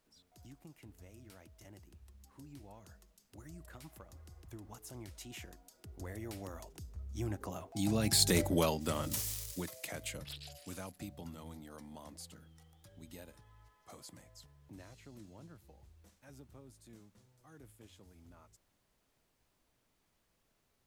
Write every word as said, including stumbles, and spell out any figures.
You can convey your identity, who you are, where you come from, through what's on your t-shirt. Wear your world. Uniqlo. You like steak well done, with ketchup, without people knowing you're a monster. We get it. Postmates. Naturally wonderful, as opposed to artificially not.